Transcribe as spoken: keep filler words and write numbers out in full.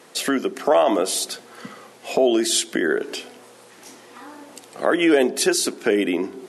through the promised Holy Spirit. Are you anticipating